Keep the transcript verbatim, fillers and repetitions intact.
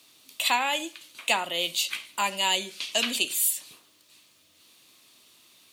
Cae, garej, angau, ymhlith.